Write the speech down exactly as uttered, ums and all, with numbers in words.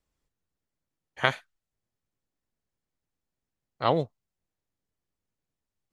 ฮะเอ้า